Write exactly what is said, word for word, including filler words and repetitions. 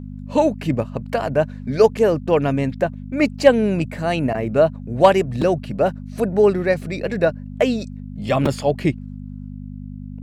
ꯍꯧꯈꯤꯕ ꯍꯞꯇꯥꯗ ꯂꯣꯀꯦꯜ ꯇꯣꯔꯅꯥꯃꯦꯟꯠꯇ ꯃꯤꯆꯪ-ꯃꯤꯈꯥꯏ ꯅꯥꯏꯕ ꯋꯥꯔꯦꯞ ꯂꯧꯈꯤꯕ ꯐꯨꯠꯕꯣꯜ ꯔꯦꯐ꯭ꯔꯤ ꯑꯗꯨꯗ ꯑꯩ ꯌꯥꯝꯅ ꯁꯥꯎꯈꯤ ꯫